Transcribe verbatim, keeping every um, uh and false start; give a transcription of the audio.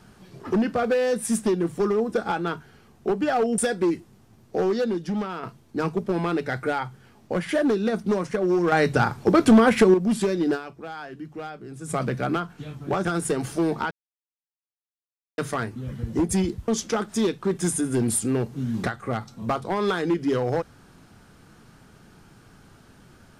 onipa be sister ne follow uta ana obi a wo sebe o ye ne juma Nyankopon ma ne kakra o hwe ne left no hwe wo right a obetuma hwe obusu anyina akra ebi kra nsesa beka na one can semfo fine nti constructive criticisms no kakra but online ni dey